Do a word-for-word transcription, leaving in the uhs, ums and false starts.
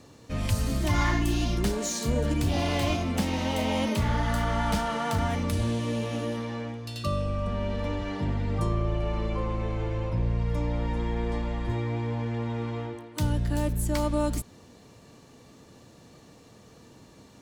Da mi dušu grijene rani. A kad s ovog